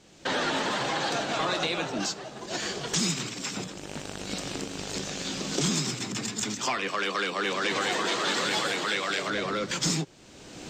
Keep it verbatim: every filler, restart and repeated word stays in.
Harley Davidsons. Harley, Harley, Harley, Harley, Harley, Harley, Harley, Harley, Harley, Harley, Harley, Harley, Harley.